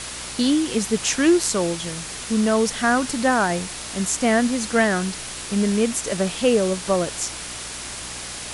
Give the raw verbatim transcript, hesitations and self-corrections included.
He is the true soldier who knows how to die and stand his ground in the midst of a hail of bullets.